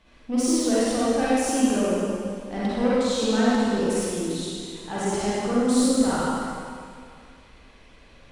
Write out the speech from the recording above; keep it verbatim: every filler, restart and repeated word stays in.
Missus Westall felt seagull and hoped she might be excused, as it had grown so dark.